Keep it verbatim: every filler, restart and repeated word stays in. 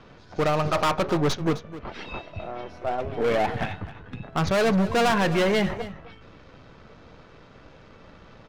Kurang lengkap apa tuh gue sebut? Uh, selalu. Oh ya. Langsung aja buka lah hadiahnya.